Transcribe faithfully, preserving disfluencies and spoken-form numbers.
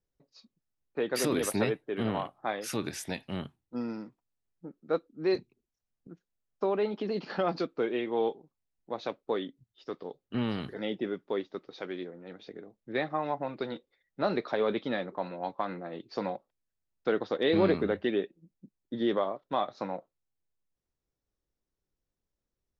正確に言えば喋ってるのは。はい。そうですね。うん。うん。だ、で、それに気づいてからはちょっと英語話者っぽい人と、うん、ネイティブっぽい人と喋るようになりましたけど、前半は本当になんで会話できないのかもわかんない、その、それこそ英語力だけで言えば、うん、まあその、